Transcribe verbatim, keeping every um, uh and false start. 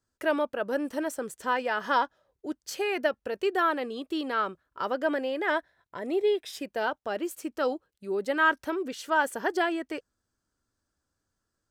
क्रमप्रबन्धनसंस्थायाः उच्छेदप्रतिदाननीतीनाम् अवगमनेन अनिरीक्षितपरिस्थितौ योजनार्थं विश्वासः जायते।